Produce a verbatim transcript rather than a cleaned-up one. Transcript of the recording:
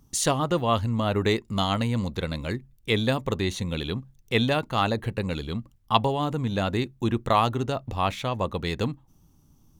ശാതവാഹൻമാരുടെ നാണയമുദ്രണങ്ങൾ എല്ലാ പ്രദേശങ്ങളിലും എല്ലാ കാലഘട്ടങ്ങളിലും അപവാദമില്ലാതെ ഒരു പ്രാകൃത ഭാഷാവകഭേദം